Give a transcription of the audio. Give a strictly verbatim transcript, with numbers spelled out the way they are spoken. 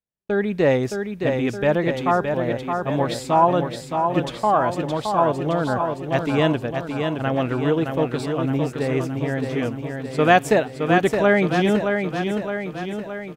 thirty days, thirty days, and be a better guitar player, a more solid guitarist, a more solid learner at the end of it. At the end, and I wanted to really focus on these days here in June. So that's it. So that's declaring June.